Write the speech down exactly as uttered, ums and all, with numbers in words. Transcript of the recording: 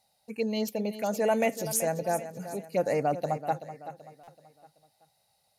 niistä, mitkä on siellä metsässä ja mitä tutkijat ei välttämättä